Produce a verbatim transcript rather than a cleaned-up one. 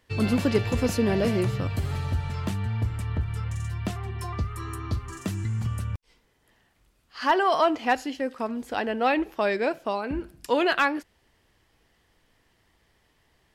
und suche dir professionelle Hilfe. Hallo und herzlich willkommen zu einer neuen Folge von Ohne Angst.